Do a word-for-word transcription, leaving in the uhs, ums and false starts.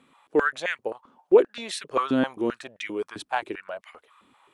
For example, what do you suppose I am going to do with this packet in my pocket?